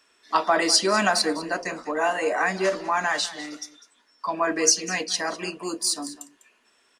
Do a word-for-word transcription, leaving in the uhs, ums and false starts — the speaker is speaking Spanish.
Apareció en la segunda temporada de Anger Management como el vecino de Charlie Goodson.